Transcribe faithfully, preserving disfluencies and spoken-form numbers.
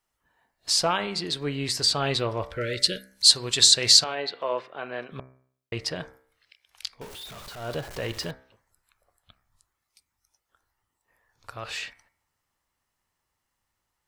Size is we use the size of operator, so we'll just say size of and then data. Oops, not harder, data. Gosh.